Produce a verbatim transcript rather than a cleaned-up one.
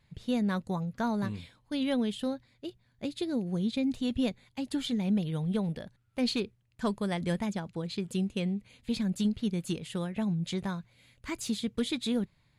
片啊、广告啦，嗯、会认为说，哎哎，这个微针贴片，哎，就是来美容用的。但是透过了刘大脚博士今天非常精辟的解说，让我们知道，它其实不是只有